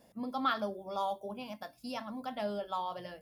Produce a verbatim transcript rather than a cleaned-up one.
มึงก็มาลงรอกูที่ไงแต่เที่ยงแล้วมึงก็เดินรอไปเลย